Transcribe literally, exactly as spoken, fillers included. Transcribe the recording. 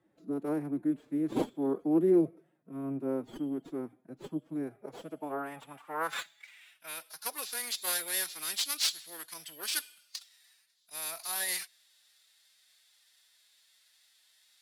that I have a good face for audio, and uh, so it's, a, it's hopefully a, a suitable arrangement for us. Uh, a couple of things by way of announcements before we come to worship. Uh, I